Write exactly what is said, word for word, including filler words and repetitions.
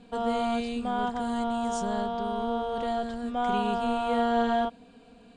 organizadora cria